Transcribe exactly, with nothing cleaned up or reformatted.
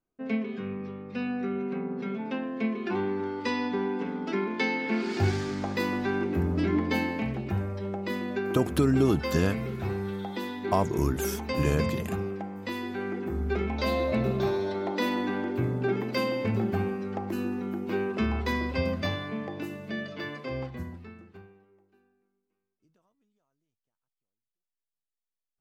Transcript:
doktor Ludde av Ulf Löfgren.